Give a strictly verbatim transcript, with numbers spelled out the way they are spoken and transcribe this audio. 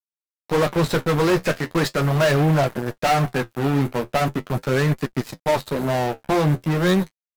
con la consapevolezza che questa non è una delle tante più importanti conferenze che si possono compiere,